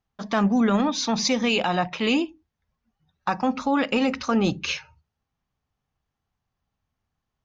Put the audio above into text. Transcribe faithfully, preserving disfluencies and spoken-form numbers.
Certains boulons sont serrés à la clé à contrôle électronique.